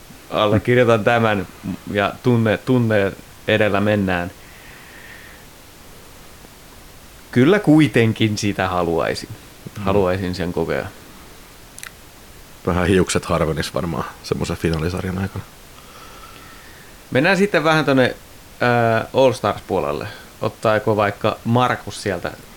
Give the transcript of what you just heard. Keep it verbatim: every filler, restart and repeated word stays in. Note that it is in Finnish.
allekirjoitan tämän ja tunne, tunne edellä mennään. Kyllä kuitenkin sitä haluaisin. Haluaisin sen kokea. Vähän hiukset harvenis varmaan semmoisen finaalisarjan aikana. Mennään sitten vähän tuonne All Stars-puolelle. Ottaako vaikka Markus sieltä